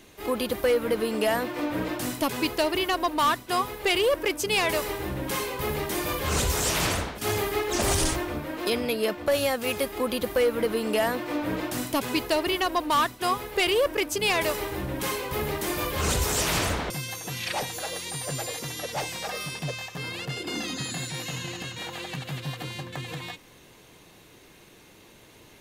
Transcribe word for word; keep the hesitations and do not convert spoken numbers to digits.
கூட்டிட்டு போய் விடுவீங்க? தப்பி தவறி நம்ம மாட்டோம், பெரிய பிரச்சனை ஆயிடும். என்ன எப்ப என் வீட்டுக்கு கூட்டிட்டு போய் விடுவீங்க? தப்பி தவறி நம்ம மாட்டோம், பெரிய பிரச்சனை ஆயிடும்.